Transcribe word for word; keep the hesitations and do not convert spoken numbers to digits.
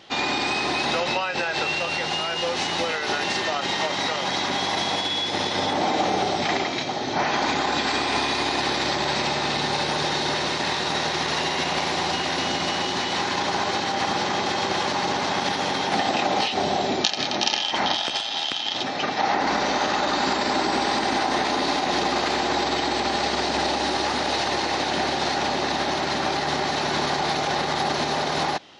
Don't mind that, the fucking high-low splitter in that spot fucked up.